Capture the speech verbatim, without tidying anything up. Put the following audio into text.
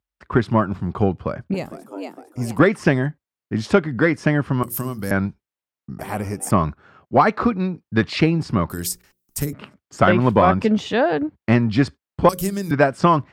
Chris Martin from Coldplay. Yeah, yeah. He's yeah. a great singer. They just took a great singer from a, from a band, had a hit song. Why couldn't the Chainsmokers take Simon Le Bon and just plug him into that song